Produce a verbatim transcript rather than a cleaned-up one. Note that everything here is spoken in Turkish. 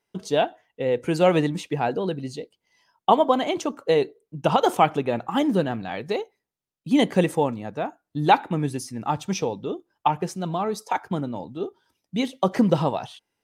e, preserve edilmiş bir halde olabilecek. Ama bana en çok e, daha da farklı gelen aynı dönemlerde yine Kaliforniya'da LACMA Müzesi'nin açmış olduğu, arkasında Marius Tachmann'ın olduğu bir akım daha var.